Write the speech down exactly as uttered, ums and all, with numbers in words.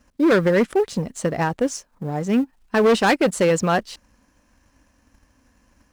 "You are very fortunate," said Athos, rising. "I wish I could say as much."